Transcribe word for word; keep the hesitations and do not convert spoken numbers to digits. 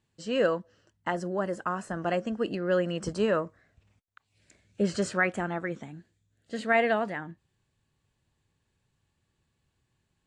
you as what is awesome. But I think what you really need to do is just write down everything. Just write it all down.